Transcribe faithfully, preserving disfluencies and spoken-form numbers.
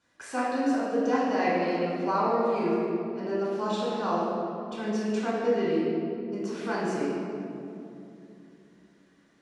Acceptance of the death agony in the flower of youth and in the flush of health turns intrepidity into frenzy.